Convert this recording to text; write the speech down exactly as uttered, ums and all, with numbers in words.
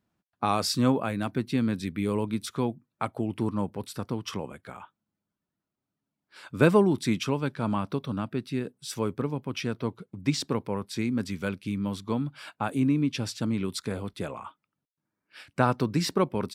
a s ňou aj napätie medzi biologickou a kultúrnou podstatou človeka. V evolúcii človeka má toto napätie svoj prvopočiatok v disproporcii medzi veľkým mozgom a inými časťami ľudského tela. Táto disproporcia